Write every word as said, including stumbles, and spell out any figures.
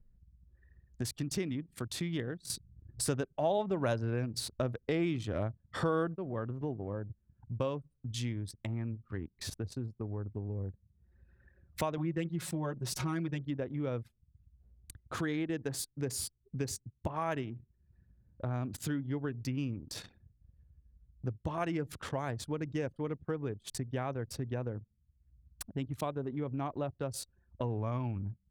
This continued for two years, so that all of the residents of Asia heard the word of the Lord, both Jews and Greeks. This is the word of the Lord. Father, we thank you for this time. We thank you that you have created this, this, this body um, through your redeemed, the body of Christ. What a gift, what a privilege to gather together. Thank you, Father, that you have not left us alone.